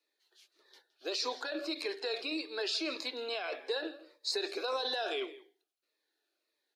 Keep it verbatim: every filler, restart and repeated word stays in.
D acu kan tikelt-agi mačči am tin-nni iɛeddan serkdeɣ allaɣ-iw.